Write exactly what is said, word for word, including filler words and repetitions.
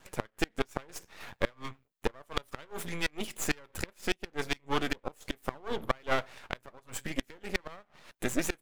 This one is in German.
Taktik. Das heißt, ähm, der war von der Freiwurflinie nicht sehr treffsicher, deswegen wurde der oft gefoult, weil er einfach aus dem Spiel gefährlicher war. Das ist jetzt